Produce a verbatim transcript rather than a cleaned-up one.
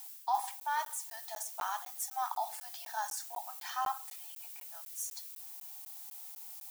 Oftmals wird das Badezimmer auch für die Rasur- und Haarpflege genutzt.